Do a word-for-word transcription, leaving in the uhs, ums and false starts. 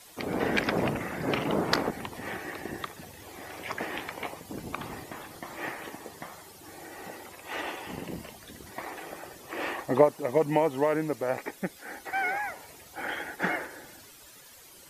I got I got Moz right in the back.